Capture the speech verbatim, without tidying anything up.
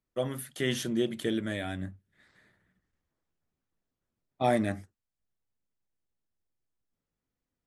Ramification diye bir kelime yani. Aynen.